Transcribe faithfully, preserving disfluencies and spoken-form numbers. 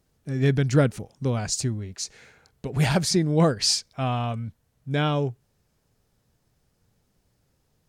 They've been dreadful the last two weeks, but we have seen worse. Um, now,